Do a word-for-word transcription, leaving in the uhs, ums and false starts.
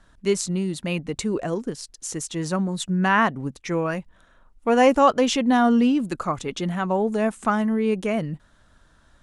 This news made the two eldest sisters almost mad with joy, for they thought they should now leave the cottage and have all their finery again.